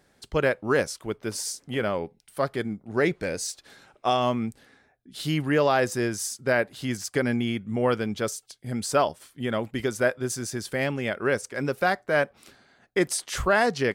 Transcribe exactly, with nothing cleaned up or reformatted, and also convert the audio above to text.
put at risk with this, you know, fucking rapist, um, he realizes that he's going to need more than just himself, you know, because that this is his family at risk. And the fact that it's tragic